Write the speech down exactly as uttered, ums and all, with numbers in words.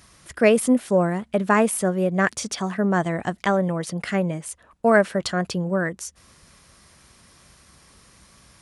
Grace and Flora advised Sylvia not to tell her mother of Eleanor's unkindness or of her taunting words.